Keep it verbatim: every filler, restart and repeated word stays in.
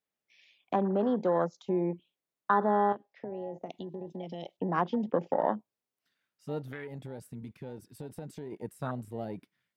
and many doors to other careers that you would have never imagined before. So that's very interesting because, so essentially it sounds like